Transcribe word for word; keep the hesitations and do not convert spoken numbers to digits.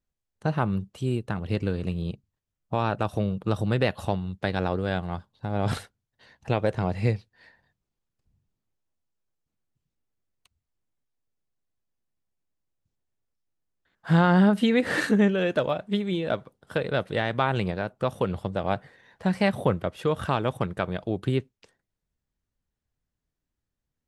ถ้าทำที่ต่างประเทศเลยอะไรอย่างนี้เพราะว่าเราคงเราคงไม่แบกคอมไปกับเราด้วยหรอกเนาะถ้าเราถ้าเราไปต่างประเทศฮะพี่ไม่เคยเลยแต่ว่าพี่มีแบบเคยแบบย้ายบ้านอะไรเงี้ยก็ก็ขนคอมแต่ว่าถ้าแค่ขนแบบชั่วคราวแล้วขนกลับเนี่ยอูพี่